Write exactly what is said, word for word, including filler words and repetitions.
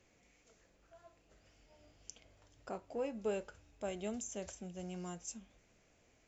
какой бэк пойдем сексом заниматься